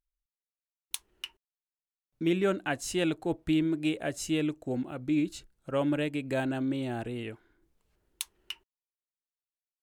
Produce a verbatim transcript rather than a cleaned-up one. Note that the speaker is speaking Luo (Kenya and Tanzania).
Milion achiel kopim gi achiel kuom abich romre gi gana mia ariyo.